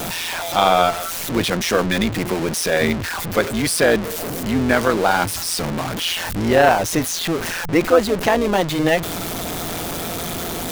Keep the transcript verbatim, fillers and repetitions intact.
uh, which I'm sure many people would say. But you said you never laughed so much. Yes, it's true. Because you can imagine it.